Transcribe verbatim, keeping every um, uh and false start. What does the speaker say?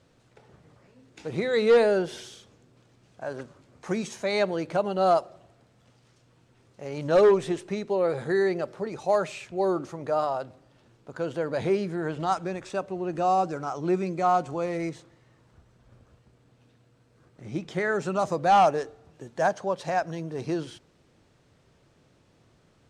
But here he is as a priest family coming up, and he knows his people are hearing a pretty harsh word from God because their behavior has not been acceptable to God. They're not living God's ways. And he cares enough about it that that's what's happening to his